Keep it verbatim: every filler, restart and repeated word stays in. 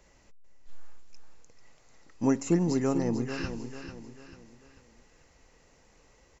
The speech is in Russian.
мультфильм зеленая мышь